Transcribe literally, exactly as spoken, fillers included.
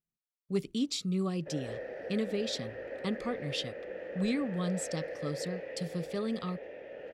With each new idea, innovation, and partnership, we're one step closer to fulfilling our